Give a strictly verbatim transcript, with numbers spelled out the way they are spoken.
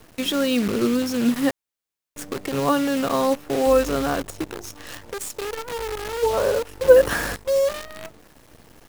usually moves and heads clicking one and all fours, and I'd see this the speed of a werewolf.